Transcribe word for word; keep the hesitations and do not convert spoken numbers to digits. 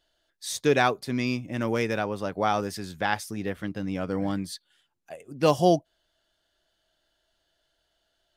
stood out to me in a way that I was like, wow, this is vastly different than the other ones. The whole